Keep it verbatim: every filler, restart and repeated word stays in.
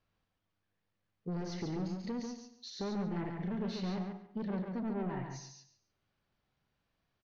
Les finestres són d'arc rebaixat i rectangulars.